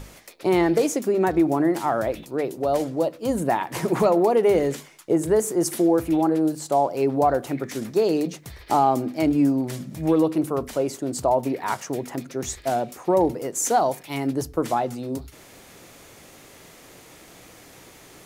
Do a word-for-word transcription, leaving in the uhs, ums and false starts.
And basically you might be wondering, all right, great, well, what is that? Well, what it is, is this is for if you wanted to install a water temperature gauge um, and you were looking for a place to install the actual temperature uh, probe itself, and this provides you